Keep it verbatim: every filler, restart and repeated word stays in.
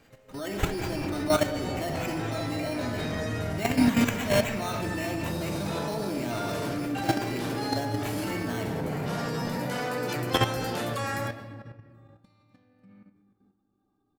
Places and provide protection from the enemy. Then Jesus marked the man to make a holy hour in the Genesis eleven twenty-nine.